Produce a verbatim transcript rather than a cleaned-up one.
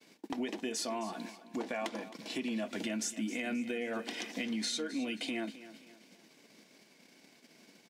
with this on without it hitting up against the end there, and you certainly can't